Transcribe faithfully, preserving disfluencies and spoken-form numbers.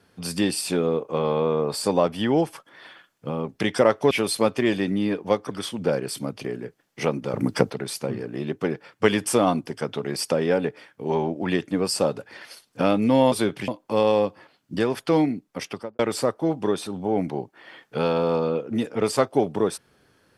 Здесь э, э, Соловьев, э, при Каракоше смотрели не вокруг государя, смотрели жандармы, которые стояли, или поли- полицианты, которые стояли у, у летнего сада. Э, Но э, дело в том, что когда Рысаков бросил бомбу, э, не, Рысаков бросил